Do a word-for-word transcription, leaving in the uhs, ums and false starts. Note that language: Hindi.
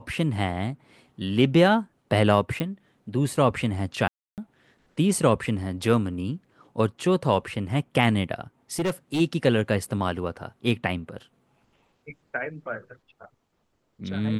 ऑप्शन है लीबिया, पहला ऑप्शन, दूसरा ऑप्शन है चाइना, तीसरा ऑप्शन है जर्मनी और चौथा ऑप्शन है कनाडा। सिर्फ एक ही कलर का इस्तेमाल हुआ था एक टाइम पर। एक टाइम पर अच्छा। चाइना,